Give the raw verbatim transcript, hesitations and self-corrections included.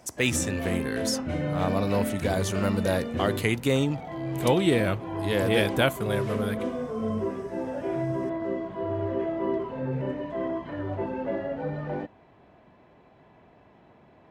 Space Invaders. Um, I don't know if you guys remember that arcade game. Oh, yeah. Yeah, yeah, that, definitely. I remember that game.